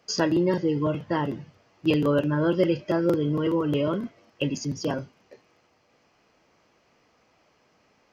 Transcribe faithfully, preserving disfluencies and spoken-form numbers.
Salinas de Gortari y el gobernador del estado de Nuevo León, el Lic.